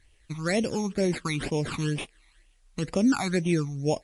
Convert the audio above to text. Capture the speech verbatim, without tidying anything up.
I've read all of those resources. I've got an overview of what